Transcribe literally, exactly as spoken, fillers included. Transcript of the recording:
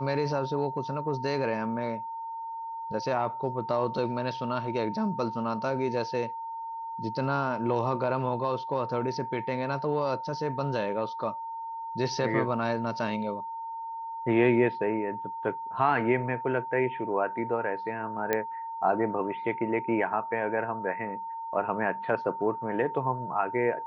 मेरे हिसाब से वो कुछ ना कुछ देख रहे हैं हमें। जैसे आपको बताओ तो एक मैंने सुना है कि एग्जाम्पल सुना था कि जैसे जितना लोहा गर्म होगा उसको हथौड़ी से पीटेंगे ना तो वो अच्छा से बन जाएगा उसका, जिस शेप ये में बनाना चाहेंगे वो। ये ये सही है जब तक। हाँ, ये मेरे को लगता है ये शुरुआती दौर ऐसे हैं हमारे आगे भविष्य के लिए कि यहाँ पे अगर हम रहें और हमें अच्छा सपोर्ट मिले तो हम आगे